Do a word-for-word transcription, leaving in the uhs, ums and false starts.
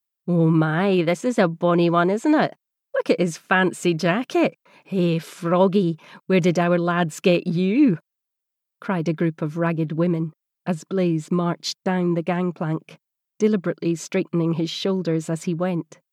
Oh my, this is a bonny one, isn't it? Look at his fancy jacket. Hey, Froggy, where did our lads get you? Cried a group of ragged women as Blaise marched down the gangplank, deliberately straightening his shoulders as he went,